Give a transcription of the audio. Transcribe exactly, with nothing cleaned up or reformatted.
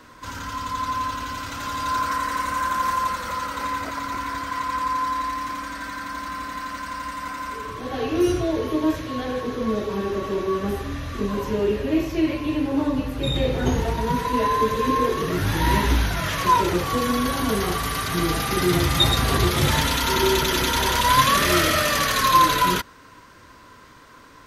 気持ちをリフレッシュできるものを見つけて、なんとか楽しくやっていけるといいですよね。そして、ご注文の皆様は、日々の活動を